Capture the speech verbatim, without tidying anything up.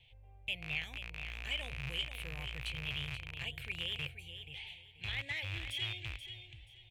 And now, I don't wait for opportunity. I create it. My night routine